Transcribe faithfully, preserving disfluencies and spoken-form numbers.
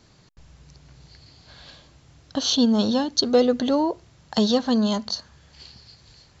афина я тебя люблю а ева нет